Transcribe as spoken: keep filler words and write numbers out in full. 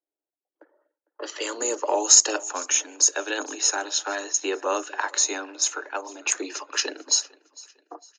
The family of all step functions evidently satisfies the above axioms for elementary functions.